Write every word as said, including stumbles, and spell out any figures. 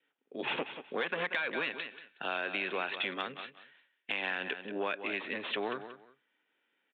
where the heck I went uh, these last few months and what is in store